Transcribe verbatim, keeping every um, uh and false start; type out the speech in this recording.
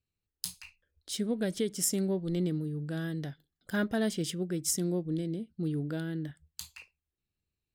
Kibuga ki ekisinga obunene mu Uganda? Kampala kye kibuga ekisinga obunene mu Uganda.